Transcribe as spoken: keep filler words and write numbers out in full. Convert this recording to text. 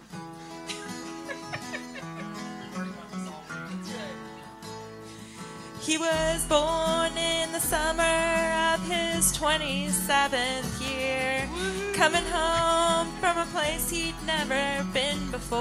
He was born in the summer of his twenty-seventh year, coming home from a place he'd never been before.